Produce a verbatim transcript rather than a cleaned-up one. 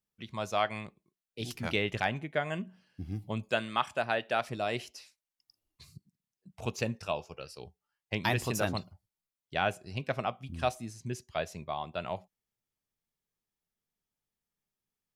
würde ich mal sagen, echtem Geld reingegangen. Mhm. Und dann macht er halt da vielleicht Prozent drauf oder so. Hängt ein, ein bisschen Prozent. davon Ja, es hängt davon ab, wie krass mhm. dieses Misspricing war und dann auch